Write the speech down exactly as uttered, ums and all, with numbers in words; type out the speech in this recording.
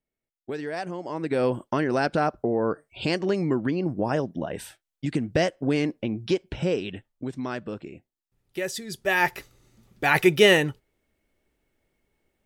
Whether you're at home, on the go, on your laptop, or handling marine wildlife, you can bet, win, and get paid with MyBookie. Guess who's back? Back again.